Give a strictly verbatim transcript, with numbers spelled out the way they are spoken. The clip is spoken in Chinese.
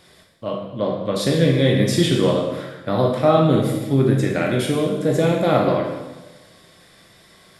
老老老先生应该已经七十多了，然后他们夫妇的解答就说，在加拿大老